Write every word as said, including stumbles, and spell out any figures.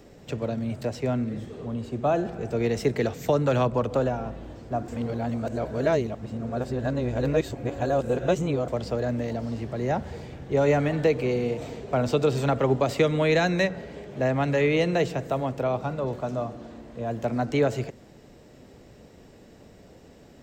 Hecho por administración municipal. Esto quiere decir que los fondos los aportó la la la y la oficina de por eso grande de la municipalidad. Y obviamente que para nosotros es una preocupación muy grande la demanda de vivienda y ya estamos trabajando buscando eh, alternativas y